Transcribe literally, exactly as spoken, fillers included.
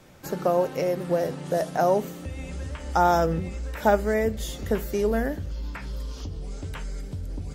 To go in with the e l f um, coverage concealer.